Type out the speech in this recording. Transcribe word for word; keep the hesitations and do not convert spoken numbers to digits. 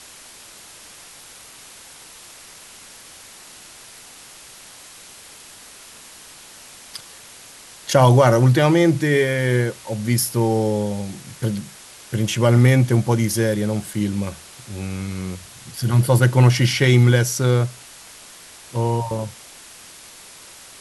Ciao, guarda, ultimamente ho visto pri- principalmente un po' di serie, non film. Mm, se non so se conosci Shameless o...